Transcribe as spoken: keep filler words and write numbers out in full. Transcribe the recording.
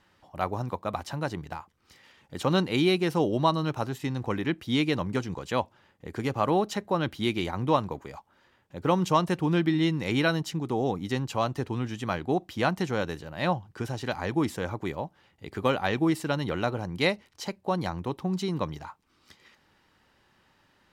라고 한 것과 마찬가지입니다. 저는 A에게서 오만 원을 받을 수 있는 권리를 B에게 넘겨준 거죠. 그게 바로 채권을 B에게 양도한 거고요. 그럼 저한테 돈을 빌린 A라는 친구도 이젠 저한테 돈을 주지 말고 B한테 줘야 되잖아요. 그 사실을 알고 있어야 하고요. 그걸 알고 있으라는 연락을 한 게 채권 양도 통지인 겁니다.